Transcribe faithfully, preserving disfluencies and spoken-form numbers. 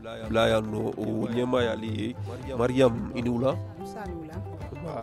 la ya no o nyema ya li Mariam Inula. Salula.